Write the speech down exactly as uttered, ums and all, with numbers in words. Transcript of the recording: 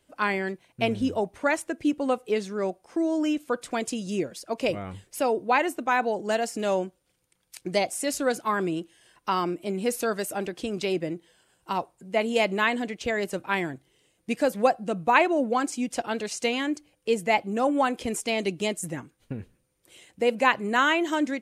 iron, and mm. he oppressed the people of Israel cruelly for twenty years. Okay, wow. So why does the Bible let us know that Sisera's army, um, in his service under King Jabin, uh, that he had nine hundred chariots of iron? Because what the Bible wants you to understand is that no one can stand against them. Hmm. They've got nine hundred